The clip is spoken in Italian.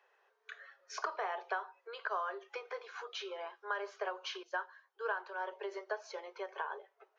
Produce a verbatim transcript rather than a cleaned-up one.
Scoperta, Nicole tenta di fuggire, ma resterà uccisa durante una rappresentazione teatrale.